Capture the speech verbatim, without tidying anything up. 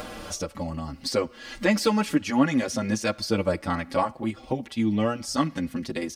stuff going on. So thanks so much for joining us on this episode of Iconic Talk. We hoped you learned something from today's